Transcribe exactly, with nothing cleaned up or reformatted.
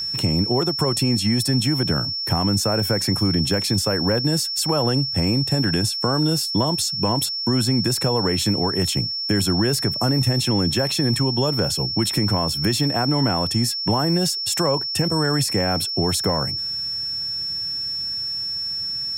or the proteins used in Juvederm. Common side effects include injection site redness, swelling, pain, tenderness, firmness, lumps, bumps, bruising, discoloration, or itching. There's a risk of unintentional injection into a blood vessel, which can cause vision abnormalities, blindness, stroke, temporary scabs, or scarring.